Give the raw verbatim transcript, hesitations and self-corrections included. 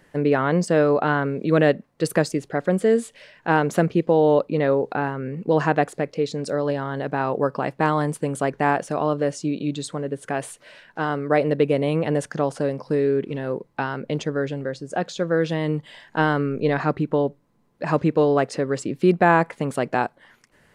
and beyond. So um, you want to discuss these preferences. Um, some people, you know, um, will have expectations early on about work-life balance, things like that. So all of this you, you just want to discuss um, right in the beginning. And this could also include, you know, um, introversion versus extroversion, um, you know, how people, how people like to receive feedback, things like that.